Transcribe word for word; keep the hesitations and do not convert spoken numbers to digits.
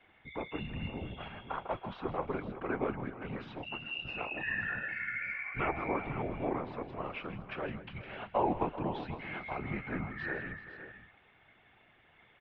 Ako sa prevaľuje piesok za oknom. Nad hladinou mora sa vznášajú čajky, albatrosy a lietajúce ryby.